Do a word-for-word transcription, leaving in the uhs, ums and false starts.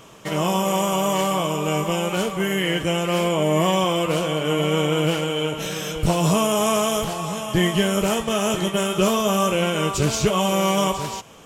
دیگر رمق نداره چشام